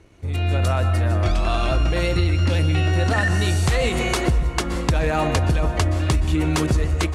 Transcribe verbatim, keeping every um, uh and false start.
राजा मेरी कहीं रानी गया मतलब दिखी मुझे